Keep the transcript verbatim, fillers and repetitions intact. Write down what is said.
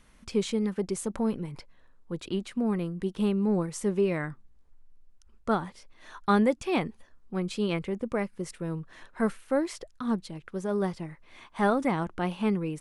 repetition of a disappointment, which each morning became more severe. But on the tenth, when she entered the breakfast room, her first object was a letter held out by Henry's